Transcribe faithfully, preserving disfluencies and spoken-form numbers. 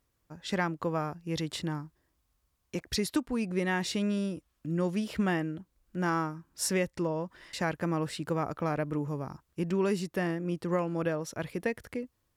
Šrámková, Jiřičná. Jak přistupují k vynášení nových jmen na světlo Šárka Malošíková a Klára Brůhová? Je důležité mít role model z architektky?